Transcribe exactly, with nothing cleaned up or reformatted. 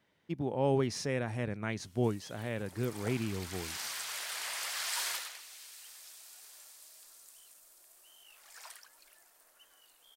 People always said I had a nice voice. I had a good radio voice.